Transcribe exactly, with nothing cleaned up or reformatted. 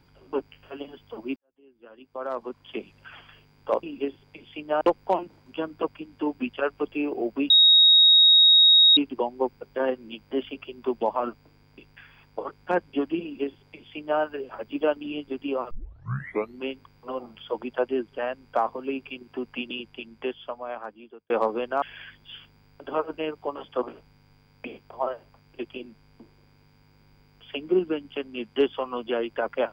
স্থগিতাদেশ জারি করা হচ্ছে, তবে ততক্ষণ পর্যন্ত কিন্তু বিচারপতি অভিজিৎ গঙ্গোপাধ্যায়ের নির্দেশে কিন্তু বহাল, অর্থাৎ যদি এসপি সিনহার হাজিরা নিয়ে যদি গভর্নমেন্ট কোন স্থগিতাদেশ দেন তাহলেই কিন্তু তিনি তিনটের সময় হাজির হতে হবে না। ধরনের কোন স্থগিতাদেশ হয় কিন্তু সিঙ্গেল বেঞ্চের নির্দেশ অনুযায়ী তাকে